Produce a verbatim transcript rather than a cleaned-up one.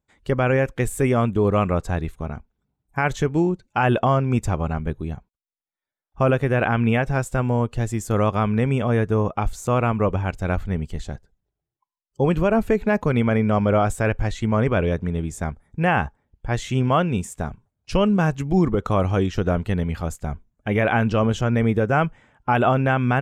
که برایت قصه آن دوران را تعریف کنم. هرچه بود الان می توانم بگویم. حالا که در امنیت هستم و کسی سراغم نمی آید و افسارم را به هر طرف نمی کشد. امیدوارم فکر نکنی من این نامه را از سر پشیمانی برایت می نویسم. نه، پشیمان نیستم. چون مجبور به کارهایی شدم که نمی خواستم. اگر انجامشان نمی دادم الان نه من